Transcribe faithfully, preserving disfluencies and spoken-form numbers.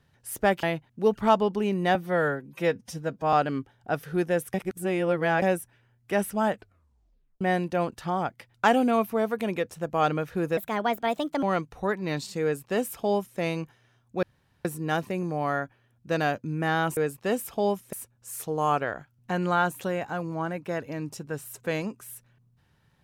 speculate we'll probably never get to the bottom of who this Godzilla rat is. Guess what? Men don't talk. I don't know if we're ever going to get to the bottom of who this guy was, but I think the more important issue is this whole thing was nothing more than a mass, is this whole th- slaughter. And lastly, I want to get into the Sphinx.